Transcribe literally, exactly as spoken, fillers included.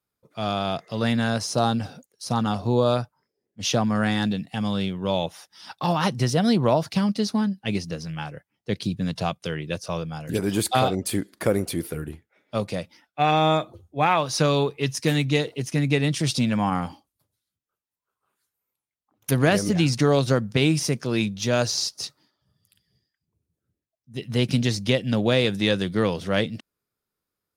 uh, Elena San Sanahua, Michelle Morand, and Emily Rolfe. Oh, I, does Emily Rolfe count as one? I guess it doesn't matter. They're keeping the top thirty. That's all that matters. Yeah, they're just cutting uh, two, cutting two thirty. Okay. Uh, wow. So it's gonna get it's gonna get interesting tomorrow. The rest yeah, of yeah. these girls are basically just they can just get in the way of the other girls, right?